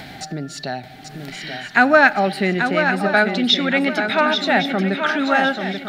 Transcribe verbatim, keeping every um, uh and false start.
Westminster. Our alternative Our is about ensuring a departure from the cruel,